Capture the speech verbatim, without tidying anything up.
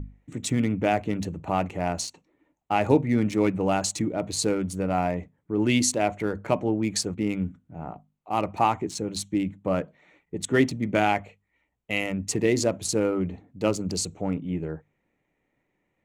for tuning back into the podcast. I hope you enjoyed the last two episodes that I released after a couple of weeks of being uh, out of pocket, so to speak, but it's great to be back, and today's episode doesn't disappoint either.